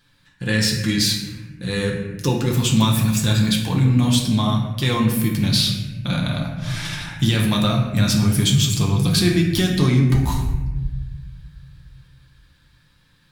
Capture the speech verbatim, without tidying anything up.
recipes, ε, το οποίο θα σου μάθει να φτιάχνεις πολύ νόστιμα και on fitness ε, γεύματα για να σε βοηθήσουν σε αυτό το ταξίδι, και το e-book